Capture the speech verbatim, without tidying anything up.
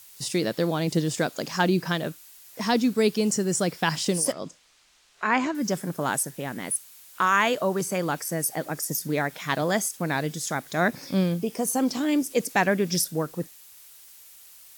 industry that they're wanting to disrupt? Like, how do you kind of, how do you break into this like fashion so, world? I have a different philosophy on this. I always say Luxus, at Luxus, we are a catalyst. We're not a disruptor mm. because sometimes it's better to just work with